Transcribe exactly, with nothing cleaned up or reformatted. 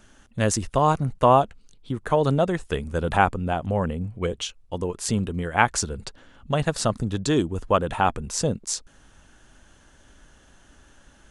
And as he thought and thought, he recalled another thing that had happened that morning, which, although it seemed a mere accident, might have something to do with what had happened since.